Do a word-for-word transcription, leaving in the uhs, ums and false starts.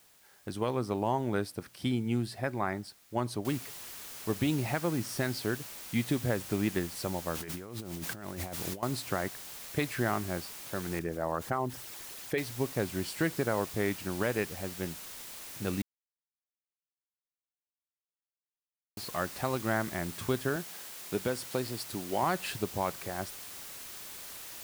as well as a long list of key news headlines once a week. We're being heavily censored. YouTube has deleted some of our videos, and we currently have one strike. Patreon has terminated our account. Facebook has restricted our page, and Reddit has been deleted. Our Telegram and Twitter, the best places to watch the podcast